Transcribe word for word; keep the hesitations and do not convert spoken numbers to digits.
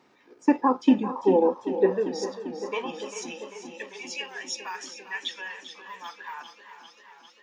Cette partie du cours de Lust bénéficie de plusieurs espaces naturels remarquables.